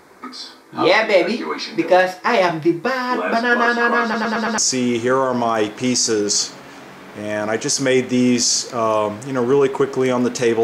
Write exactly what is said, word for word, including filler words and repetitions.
Yeah, baby, because I am the bad banana. See, here are my pieces, and I just made these, um, you know, really quickly on the table.